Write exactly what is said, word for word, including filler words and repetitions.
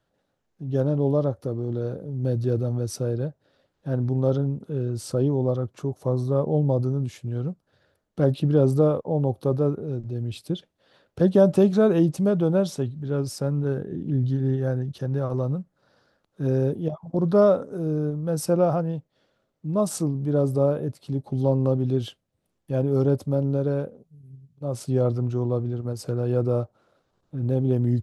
Genel olarak da böyle medyadan vesaire. Yani bunların e, sayı olarak çok fazla olmadığını düşünüyorum. Belki biraz da o noktada e, demiştir. Peki yani tekrar eğitime dönersek biraz sen de ilgili yani kendi alanın. E, ya orada e, mesela hani nasıl biraz daha etkili kullanılabilir? Yani öğretmenlere nasıl yardımcı olabilir mesela ya da e, ne bileyim